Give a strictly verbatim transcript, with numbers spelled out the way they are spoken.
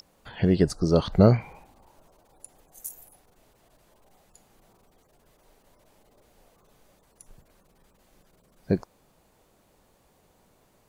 Hätte ich jetzt gesagt, ne?